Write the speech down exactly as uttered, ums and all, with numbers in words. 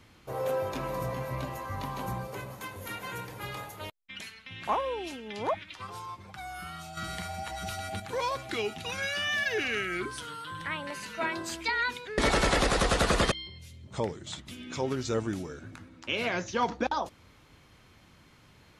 Bronco, please! I'm a scrunched up. Colors. Colors everywhere. Here's your belt.